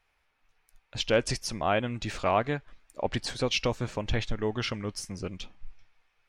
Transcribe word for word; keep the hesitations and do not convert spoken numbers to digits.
Es stellt sich zum einen die Frage, ob die Zusatzstoffe von technologischem Nutzen sind.